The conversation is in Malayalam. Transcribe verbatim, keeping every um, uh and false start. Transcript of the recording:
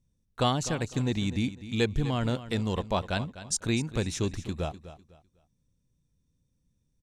കാശടയ്ക്കുന്ന രീതി ലഭ്യമാണ് എന്നുറപ്പാക്കാൻ സ്ക്രീൻ പരിശോധിക്കുക.